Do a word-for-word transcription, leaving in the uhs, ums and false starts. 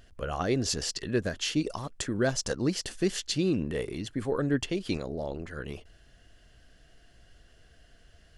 but I insisted that she ought to rest at least fifteen days before undertaking a long journey.